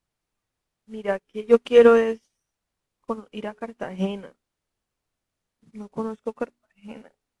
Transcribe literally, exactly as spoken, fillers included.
Mira, que yo quiero es cono- ir a Cartagena. No conozco Cartagena.